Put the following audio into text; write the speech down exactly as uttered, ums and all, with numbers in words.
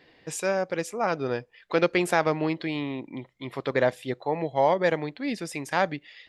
essa, pra esse lado, né? Quando eu pensava muito em, em, em fotografia como hobby, era muito isso, assim, sabe?